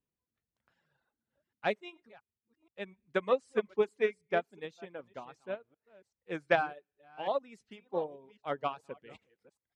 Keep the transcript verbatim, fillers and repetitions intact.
I think, and the most simplistic definition of gossip is that all these people are gossiping.